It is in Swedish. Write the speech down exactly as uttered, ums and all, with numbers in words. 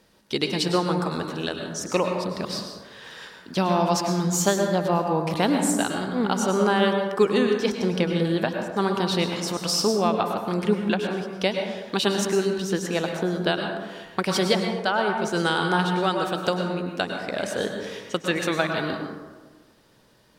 Det är kanske då man kommer till en psykolog som till oss. Ja, vad ska man säga? Var går gränsen? Mm. Alltså när det går ut jättemycket över livet. När man kanske är svårt att sova för att man grubblar så mycket. Man känner skuld precis hela tiden. Man kanske är jättearg på sina närstående för att de inte engagerar sig. Så att det liksom verkligen